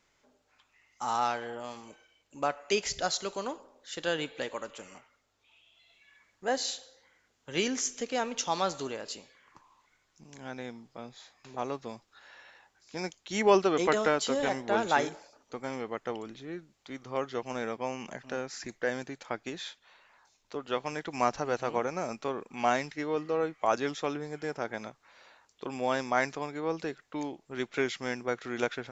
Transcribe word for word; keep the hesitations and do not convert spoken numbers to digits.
আর উম, বা টেক্সট আসলো কোনো, সেটা রিপ্লাই করার জন্য। ব্যাস, রিলস থেকে আমি ছ মাস দূরে আছি। আরে বাস, ভালো তো। কিন্তু কি বলতো এইটা ব্যাপারটা, হচ্ছে তোকে আমি একটা বলছি লাইফ। তোকে আমি ব্যাপারটা বলছি তুই ধর যখন এরকম একটা শিফট টাইমে তুই থাকিস, তোর যখন একটু মাথা ব্যথা হুম। করে না, তোর মাইন্ড কি বলতো আর ওই পাজেল সলভিং এর দিকে থাকে না। তোর মাইন্ড তখন কি বলতো একটু রিফ্রেশমেন্ট বা একটু রিল্যাক্সেশন